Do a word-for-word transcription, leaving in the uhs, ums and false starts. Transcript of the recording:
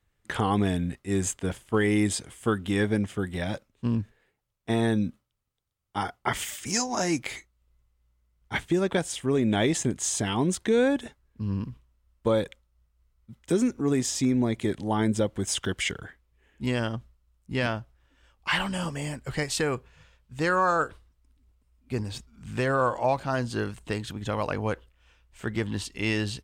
common is the phrase forgive and forget. Mm. And I I feel like I feel like that's really nice and it sounds good, mm. but doesn't really seem like it lines up with scripture. Yeah. Yeah. I don't know, man. Okay. So there are, goodness, there are all kinds of things we can talk about, like what forgiveness is